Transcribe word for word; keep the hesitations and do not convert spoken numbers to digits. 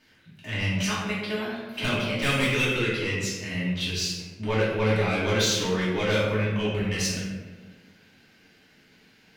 and Count Macula for the Count Count kids. Macula for the kids, and just what a what a guy, what a story, what a what an openness and